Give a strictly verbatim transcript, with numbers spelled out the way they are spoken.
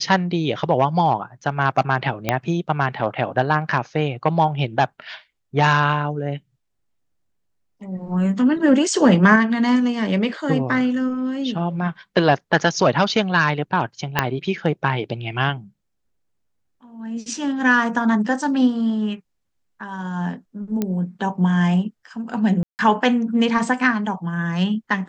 ชันดีอ่ะเขาบอกว่าหมอกอ่ะจะมาประมาณแถวเนี้ยพี่ประมาณแถวแถวด้านล่างคาเฟ่ก็มองเห็นแบบยาวเลยโอ้ยต้องเป็นวิวที่สวยมากแน่ๆเลยอ่ะยังไม่เคยไปสวยเลยชอบมากแต่ละแต่จะสวยเท่าเชียงรายหรือเปล่าเชียงรายที่พี่เคยไปเป็นไงมั่งโอ้ยเชียงรายตอนนั้นก็จะมีเอ่อหมู่ดอกไม้เขาเหมือนเขาเป็นนิทรรศการดอกไม้ต่